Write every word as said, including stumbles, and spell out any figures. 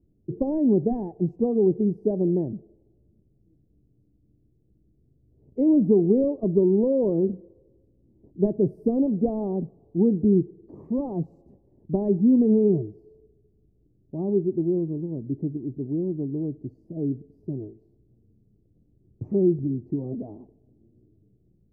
fine with that and struggle with these seven men. It was the will of the Lord that the Son of God would be crushed by human hands. Why was it the will of the Lord? Because it was the will of the Lord to save sinners. Praise be to our God.